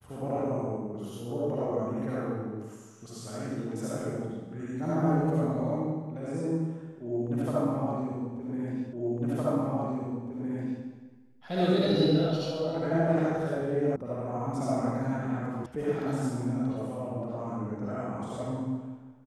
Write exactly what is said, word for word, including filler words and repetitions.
في بره وفي اوروبا وامريكا وفي الصعيد وبنسافر بنتجمع يوم في رمضان لازم، وبنفطر مع بعض يوم بالليل وبنفطر مع بعض يوم بالليل. حلو جدا ده، اشكرك. بنعمل حاجات خيريه طبعا، مثلا مع كان في حماس مننا اطفال طبعا بنتابع مع اسرهم